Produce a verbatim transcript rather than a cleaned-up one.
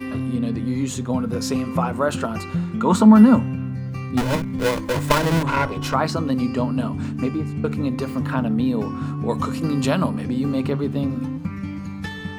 you know, that you're used to going to the same five restaurants. Go somewhere new, you know, or, or find a new hobby. Try something you don't know. Maybe it's cooking a different kind of meal, or cooking in general. Maybe you make everything